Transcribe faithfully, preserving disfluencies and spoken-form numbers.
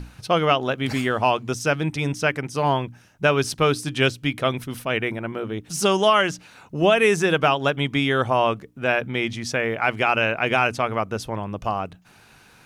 Talk about Let Me Be Your Hog, the seventeen-second song that was supposed to just be kung fu fighting in a movie. So, Lars, what is it about Let Me Be Your Hog that made you say, I've got to I got to talk about this one on the pod?